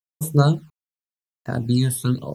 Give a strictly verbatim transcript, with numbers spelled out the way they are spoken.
Aslında yani biliyorsun